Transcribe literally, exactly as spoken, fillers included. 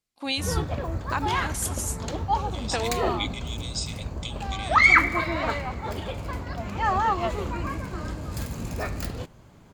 Com isso, ameaças. Então,